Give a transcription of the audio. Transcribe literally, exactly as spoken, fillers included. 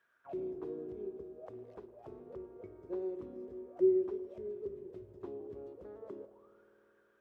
That is really true.